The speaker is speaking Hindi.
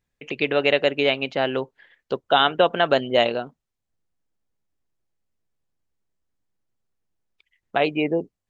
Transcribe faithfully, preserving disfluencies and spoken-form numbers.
टिकट वगैरह करके जाएंगे चार लोग, तो काम तो अपना बन जाएगा। भाई ये तो